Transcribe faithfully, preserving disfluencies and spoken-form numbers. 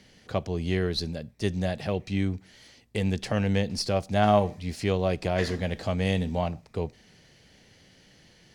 a couple of years, and that didn't that help you in the tournament and stuff? Now, do you feel like guys are going to come in and want to go